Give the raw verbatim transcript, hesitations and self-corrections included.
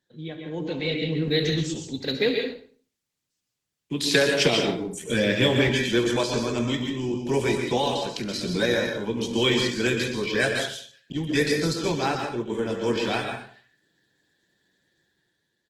e atuou também aqui no Rio Grande do Sul. Tudo tranquilo? Tudo certo, Thiago. É, realmente tivemos uma semana muito proveitosa aqui na Assembleia. Aprovamos dois grandes projetos e um deles sancionado pelo governador já,